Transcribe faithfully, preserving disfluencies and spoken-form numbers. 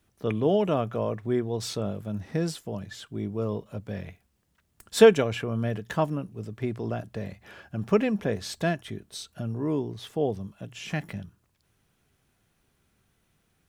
The Lord our God we will serve, and his voice we will obey. So Joshua made a covenant with the people that day, and put in place statutes and rules for them at Shechem.